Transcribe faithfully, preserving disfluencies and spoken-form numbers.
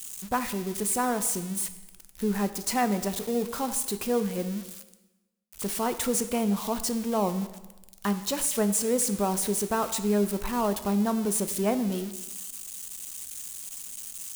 battle with the Saracens, who had determined at all costs to kill him. The fight was again hot and long, and just when Sir Isumbras was about to be overpowered by numbers of the enemy,